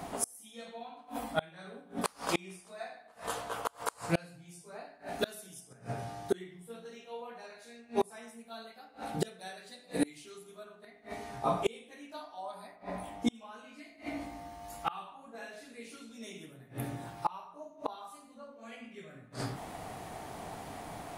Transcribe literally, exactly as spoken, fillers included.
C upon under root a square plus b square plus c square। तो ये दूसरा तरीका हुआ डायरेक्शन कोसाइंस निकालने का, जब डायरेक्शन रेशियोज गिवन होते हैं। अब एक तरीका और है कि मान लीजिए आपको डायरेक्शन रेशियोज भी नहीं गिवन है, आपको passing to the point given है।